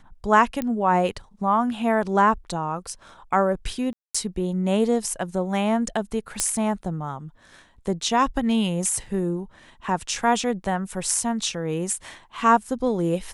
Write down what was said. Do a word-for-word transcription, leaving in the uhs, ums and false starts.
black and white, long-haired lapdogs are reputed to be natives of the land of the chrysanthemum. The Japanese, who have treasured them for centuries, have the belief